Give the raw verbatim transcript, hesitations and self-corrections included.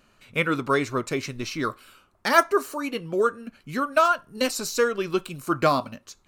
enter the Braves rotation this year. After Fried and Morton, you're not necessarily looking for dominance.